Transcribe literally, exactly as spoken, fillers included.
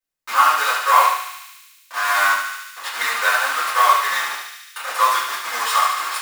Mandela frog. Uh, which means the Hamlet frog in English. I thought it would be more something.